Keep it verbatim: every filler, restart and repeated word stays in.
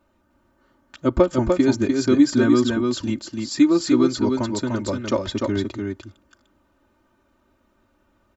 Apart from Apart fears from that fears service, that service levels, levels would sleep, civil servants were concerned about job security. security.